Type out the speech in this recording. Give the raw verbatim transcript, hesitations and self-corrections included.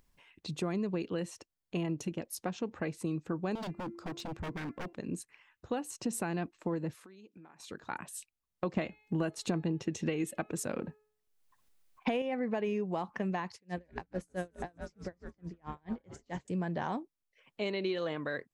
To join the waitlist and to get special pricing for when the group coaching program opens, plus to sign up for the free masterclass. Okay, let's jump into today's episode. Hey everybody, welcome back to another episode of Two Births and Beyond. It's Jessie Mundell and Anita Lambert.